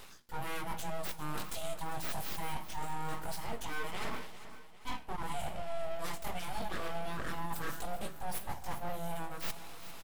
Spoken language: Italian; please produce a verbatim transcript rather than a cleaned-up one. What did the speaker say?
aveva giusto giusto aspetto cosa del genere, e poi l'altra prima del bagno aveva fatto un piccolo spettacolino